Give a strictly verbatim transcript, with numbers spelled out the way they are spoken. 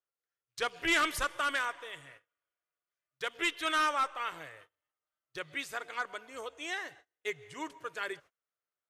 जब भी हम सत्ता में आते हैं, जब भी चुनाव आता है, जब भी सरकार बननी होती है, एक झूठ प्रचारित